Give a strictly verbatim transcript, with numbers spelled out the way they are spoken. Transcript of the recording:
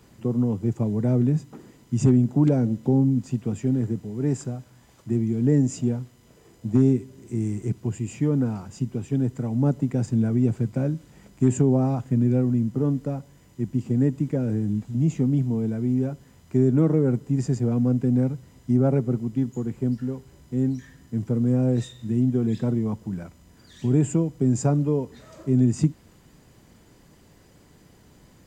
entornos desfavorables y se vinculan con situaciones de pobreza, de violencia, de eh, exposición a situaciones traumáticas en la vía fetal, que eso va a generar una impronta epigenética desde el inicio mismo de la vida, que de no revertirse se va a mantener y va a repercutir, por ejemplo, en enfermedades de índole cardiovascular. Por eso, pensando en el ciclo